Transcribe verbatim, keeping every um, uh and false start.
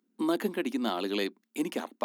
നഖം കടിക്കുന്ന ആളുകളെ എനിക്ക് അർപ്പ.